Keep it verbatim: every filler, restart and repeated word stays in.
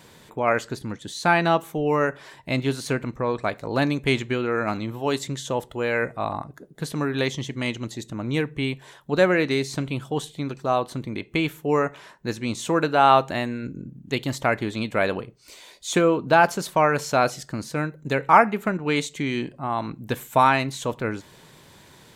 requires customers to sign up for and use a certain product like a landing page builder, an invoicing software, uh, customer relationship management system, an E R P, whatever it is, something hosted in the cloud, something they pay for, that's being sorted out, and they can start using it right away. So that's as far as SaaS is concerned. There are different ways to um, define software